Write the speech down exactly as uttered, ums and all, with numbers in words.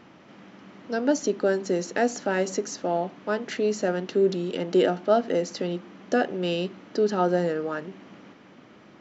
Number sequence IS S five six four one three seven two D and Date of birth IS twenty Third May two thousand and one